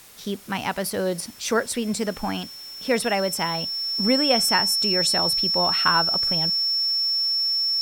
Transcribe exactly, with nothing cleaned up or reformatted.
keep my episodes short, sweet, and to the point. Here's what I would say. Really assess, do your salespeople have a plan?